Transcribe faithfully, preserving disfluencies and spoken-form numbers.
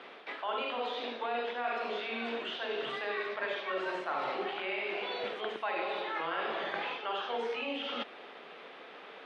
Au nível cinco anos já atingiu os cem por cento de pré-escolarização, o que é um feito, não é? Nós conseguimos